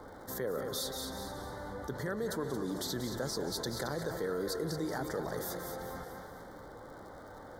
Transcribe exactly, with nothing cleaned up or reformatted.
Pharaohs. The pyramids were believed to be vessels to guide the pharaohs into the afterlife.